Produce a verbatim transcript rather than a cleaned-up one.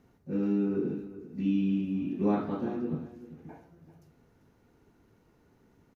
eh, di luar kota itu Pak?